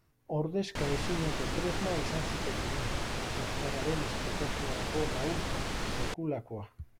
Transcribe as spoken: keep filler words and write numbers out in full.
ordezka ezineko tresna izan zitekeen, euskararen estrategiarako lau sekulakoa.